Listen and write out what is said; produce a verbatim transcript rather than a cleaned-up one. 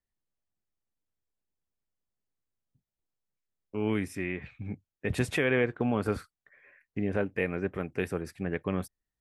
Uy, sí. De hecho, es chévere ver como esas líneas alternas de pronto de historias que no haya conocido.